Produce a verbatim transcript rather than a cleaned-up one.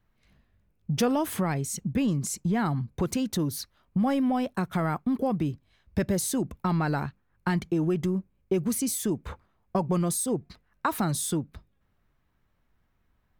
Jollof rice, beans, yam, potatoes, moi moi akara nkwobi, pepper soup, amala, and ewedu, egusi soup, ogbono soup, afan soup.